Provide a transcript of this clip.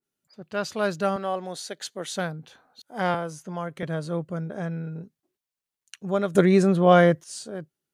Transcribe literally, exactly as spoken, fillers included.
So Tesla is down almost six percent as the market has opened. And one of the reasons why it's it